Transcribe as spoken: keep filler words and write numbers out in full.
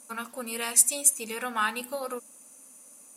Con alcuni resti in stile romanico o